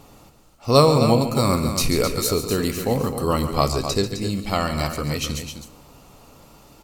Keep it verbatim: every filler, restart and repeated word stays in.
Hello and welcome to episode thirty-four of Growing Positivity, Empowering Affirmations.